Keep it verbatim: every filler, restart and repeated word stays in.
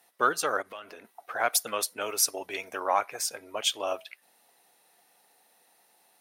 Birds are abundant, perhaps the most noticeable being the raucous and much-loved